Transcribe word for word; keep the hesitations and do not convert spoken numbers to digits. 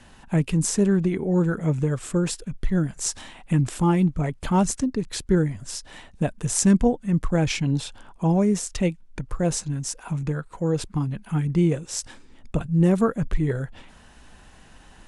I consider the order of their first appearance, and find by constant experience that the simple impressions always take the precedence of their correspondent ideas, but never appear